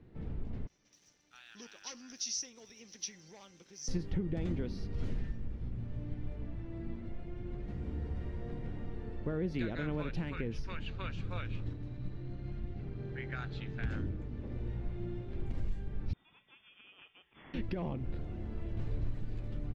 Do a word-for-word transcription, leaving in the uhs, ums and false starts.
Look, I'm literally seeing all the infantry run because this is too dangerous. Where is he? Go, I don't go, know push, where the tank push, is. Push, push, push. We got you, fam. Gone.